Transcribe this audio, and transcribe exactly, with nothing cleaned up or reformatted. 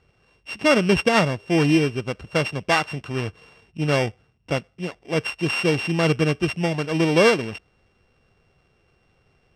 she kind of missed out on four years of a professional boxing career. You know, that, you know, let's just say she might have been at this moment a little earlier.